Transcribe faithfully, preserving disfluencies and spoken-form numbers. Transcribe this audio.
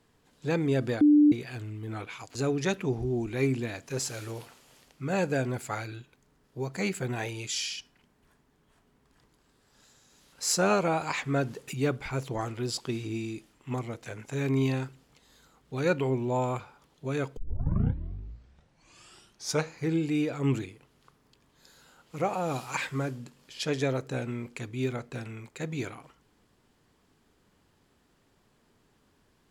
لم يبع شيئا من الحطب. زوجته ليلى تسأله: ماذا نفعل وكيف نعيش؟ سار أحمد يبحث عن رزقه مرة ثانية ويدعو الله ويقول: سهل لي أمري. رأى أحمد شجرة كبيرة كبيرة